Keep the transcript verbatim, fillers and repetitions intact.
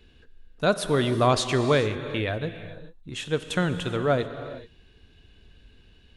"That's where you lost your way," he added. "You should have turned to the right."